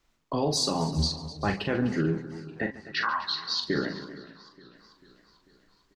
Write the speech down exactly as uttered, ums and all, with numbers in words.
All songs by Kevin Drew and Charles Spearin.